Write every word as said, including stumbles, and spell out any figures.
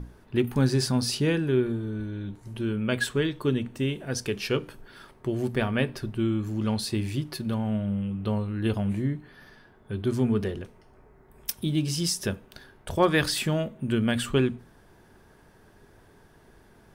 les points essentiels de Maxwell connectés à SketchUp pour vous permettre de vous lancer vite dans, dans les rendus de vos modèles. Il existe trois versions de Maxwell